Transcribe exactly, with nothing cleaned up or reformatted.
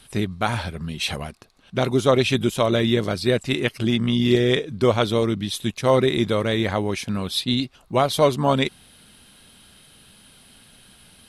بحر می شود. در گزارش دو ساله وضعیت اقلیمی دو هزار و بیست و چهار اداره هواشناسی و سازمان